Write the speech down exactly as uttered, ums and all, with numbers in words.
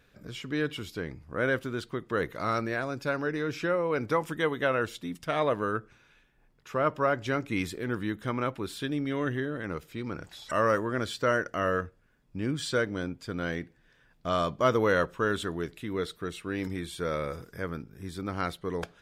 This should be interesting right after this quick break on the Island Time Radio Show. And don't forget, we got our Steve Tolliver, Trop Rock Junkies interview coming up with Cindy Muir here in a few minutes. All right, we're going to start our new segment tonight. Uh, by the way, our prayers are with Key West Chris Ream. He's uh, having he's in the hospital.